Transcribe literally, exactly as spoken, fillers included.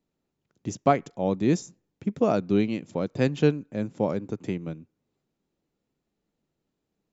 despite all this people are doing it for attention and for entertainment